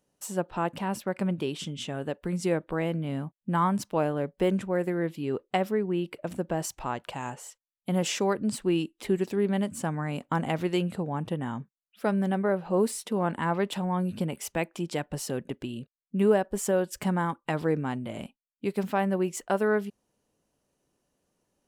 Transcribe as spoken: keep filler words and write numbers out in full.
This is a podcast recommendation show that brings you a brand new, non-spoiler, binge-worthy review every week of the best podcasts in a short and sweet two to three minute summary on everything you could want to know. From the number of hosts to on average how long you can expect each episode to be. New episodes come out every Monday. You can find the week's other reviews